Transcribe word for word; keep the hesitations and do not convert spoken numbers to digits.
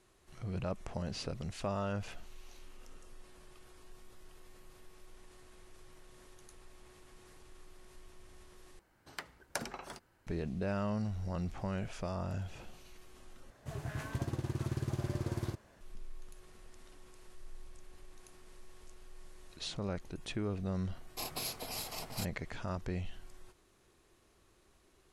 Move it up zero point seven five. Be it down one point five. Select the two of them, make a copy.